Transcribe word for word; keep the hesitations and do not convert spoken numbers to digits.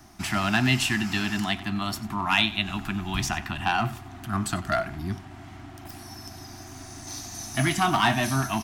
intro, and I made sure to do it in like the most bright and open voice I could have. I'm so proud of you. Every time I've ever opened